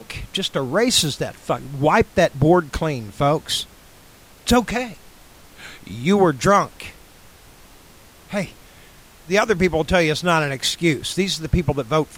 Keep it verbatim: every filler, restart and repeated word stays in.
just erases that fuck. Wipe that board clean, folks. It's okay. You were drunk. Hey, the other people will tell you it's not an excuse. These are the people that vote